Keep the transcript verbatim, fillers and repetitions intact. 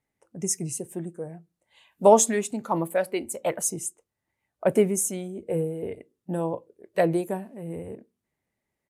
Og det skal de selvfølgelig gøre. Vores løsning kommer først ind til allersidst. Og det vil sige, øh, når der ligger øh,